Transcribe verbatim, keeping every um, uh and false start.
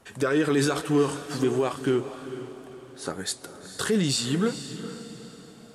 Derrière les artworks, vous pouvez voir que ça reste très lisible.